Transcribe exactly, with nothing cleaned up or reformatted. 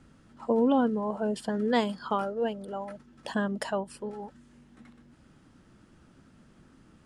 好耐無去粉嶺海榮路探舅父